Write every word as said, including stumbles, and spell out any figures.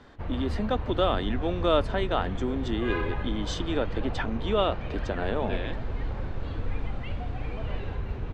이게 생각보다 일본과 사이가 안 좋은지 이 시기가 되게 장기화 됐잖아요. 네.